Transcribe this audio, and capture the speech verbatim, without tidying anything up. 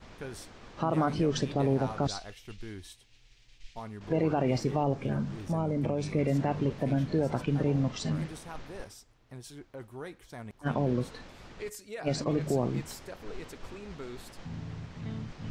Harmaat hiukset valuivat kasvoihin. Veri värjäsi valkean, maalin roiskeiden täplittävän työtakin rinnuksen. Mä ollut. Mies oli kuollut.